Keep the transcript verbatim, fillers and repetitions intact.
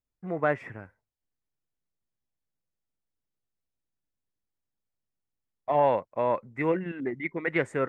مباشرة. اه اه، دول دي كوميديا صرف.